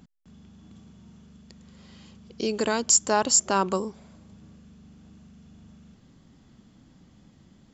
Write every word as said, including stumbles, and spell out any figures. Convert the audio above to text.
играть star stable